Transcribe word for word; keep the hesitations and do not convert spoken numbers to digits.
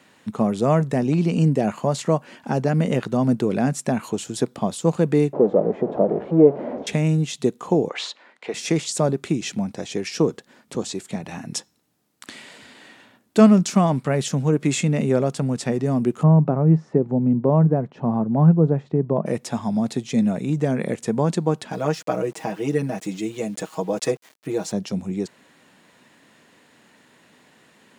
کارزار دلیل این درخواست را عدم اقدام دولت در خصوص پاسخ به گزارش تاریخی Change the Course که شش سال پیش منتشر شد توصیف کردند. دونالد ترامپ رئیس جمهور پیشین ایالات متحده آمریکا برای سومین بار در چهار ماه گذشته با اتهامات جنایی در ارتباط با تلاش برای تغییر نتیجه انتخابات ریاست جمهوری